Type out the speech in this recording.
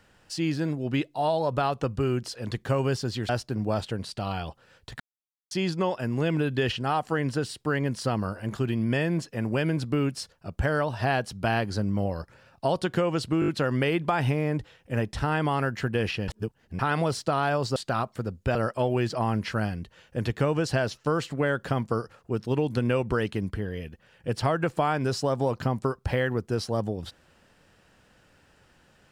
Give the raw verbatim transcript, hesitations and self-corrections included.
season will be all about the boots, and Tecovas is your best in Western style. Seasonal and limited edition offerings this spring and summer, including men's and women's boots, apparel, hats, bags, and more. All Tecovas boots are made by hand in a time-honored tradition. The timeless styles that stop for the better, always on trend. And Tecovas has first wear comfort with little to no break-in period. It's hard to find this level of comfort paired with this level of